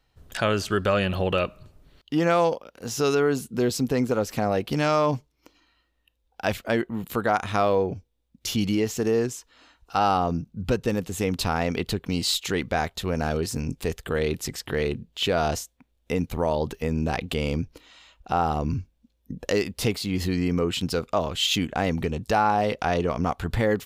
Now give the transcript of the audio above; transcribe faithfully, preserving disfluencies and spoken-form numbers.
How does Rebellion hold up? You know, so there was there's some things that I was kind of like, you know, I, I forgot how tedious it is. Um, but then at the same time, it took me straight back to when I was in fifth grade, sixth grade, just enthralled in that game. Um, it takes you through the emotions of, oh shoot, I am going to die. I don't, I'm not prepared